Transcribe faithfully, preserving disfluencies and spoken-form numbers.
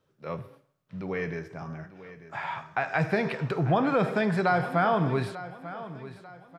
of the way it is down there. I, I think one of the things that I found was